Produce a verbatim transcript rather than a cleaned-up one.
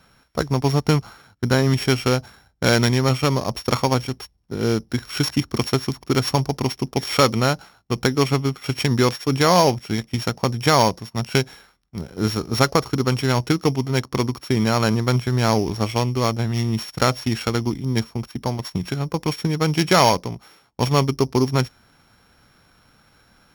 Tak, no poza tym wydaje mi się, że no nie możemy abstrahować od tych wszystkich procesów, które są po prostu potrzebne do tego, żeby przedsiębiorstwo działało, czy jakiś zakład działał. To znaczy zakład, który będzie miał tylko budynek produkcyjny, ale nie będzie miał zarządu, administracji i szeregu innych funkcji pomocniczych, on po prostu nie będzie działał. To można by to porównać